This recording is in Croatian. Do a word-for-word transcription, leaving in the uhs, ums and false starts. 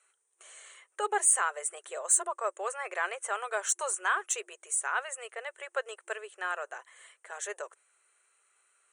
Dobar saveznik je osoba koja poznaje granice onoga što znači biti saveznik, a ne pripadnik prvih naroda, kaže doktor.